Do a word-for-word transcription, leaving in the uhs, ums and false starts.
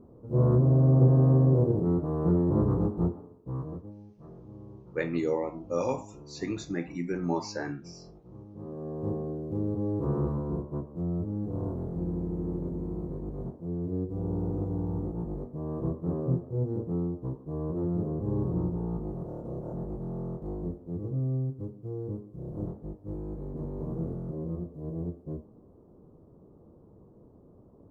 When you're on Earth, things make even more sense.